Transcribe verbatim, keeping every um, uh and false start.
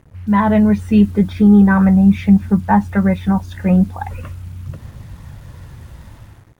Madden received a Genie nomination for Best Original Screenplay.